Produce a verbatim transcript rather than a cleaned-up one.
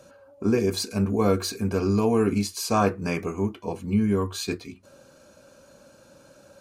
lives and works in the Lower East Side neighborhood of New York City.